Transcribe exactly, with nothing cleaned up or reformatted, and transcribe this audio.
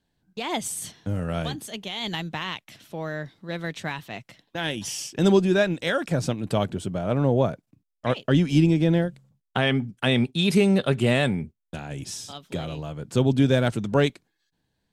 Yes. All right. Once again, I'm back for river traffic. Nice. And then we'll do that, and Eric has something to talk to us about. I don't know what. Are, are you eating again, Eric? I am I am eating again. Nice. Lovely. Gotta love it. So we'll do that after the break.